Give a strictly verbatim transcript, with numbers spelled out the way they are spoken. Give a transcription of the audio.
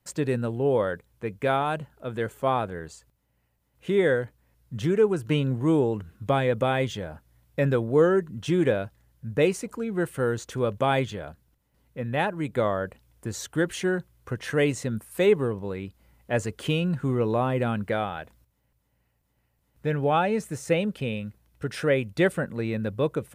trusted in the Lord, the God of their fathers. Here, Judah was being ruled by Abijah, and the word Judah basically refers to Abijah. In that regard, the Scripture portrays him favorably as a king who relied on God. Then why is the same king portrayed differently in the book of